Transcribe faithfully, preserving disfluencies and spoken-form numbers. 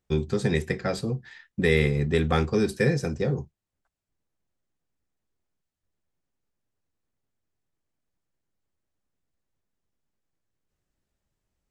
productos, en este caso, de, del banco de ustedes, Santiago.